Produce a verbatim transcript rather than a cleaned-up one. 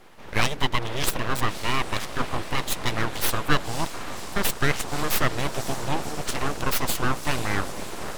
A ida da ministra Rosalina marcou complexo pneu de Salvador, faz parte do lançamento do novo mutirão processual penal.